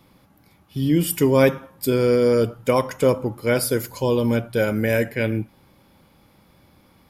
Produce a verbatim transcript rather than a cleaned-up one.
He used to write the Doctor Progressive column at the American